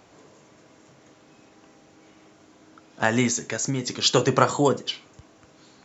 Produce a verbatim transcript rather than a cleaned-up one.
алиса косметика что ты проходишь